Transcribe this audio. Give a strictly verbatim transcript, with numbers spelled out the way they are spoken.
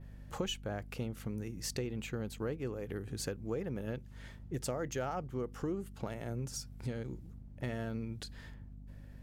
pushback came from the state insurance regulator, who said, wait a minute, it's our job to approve plans, you know, and